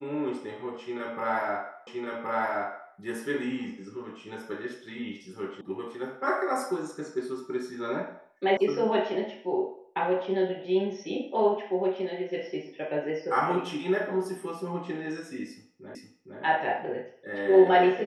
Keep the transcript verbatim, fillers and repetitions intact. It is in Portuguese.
tem rotina para rotina para dias felizes, rotinas para dias tristes, rotina, rotina para aquelas coisas que as pessoas precisam, né? Mas isso é rotina, tipo, a rotina do dia em si, ou tipo, rotina de exercício para fazer sobre... A rotina é como se fosse uma rotina de exercício, né? Ah, tá, beleza. É... Tipo, uma lista